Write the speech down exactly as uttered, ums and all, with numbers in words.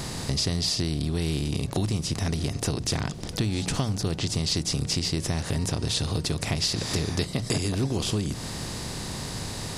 本身是一位古典吉他的演奏家，对于创作这件事情，其实在很早的时候就开始了，对不对？诶，如果说以